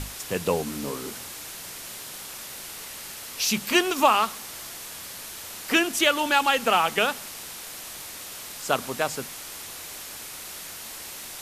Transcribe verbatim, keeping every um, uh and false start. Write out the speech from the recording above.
este Domnul. Și cândva, când ți-e lumea mai dragă, s-ar putea să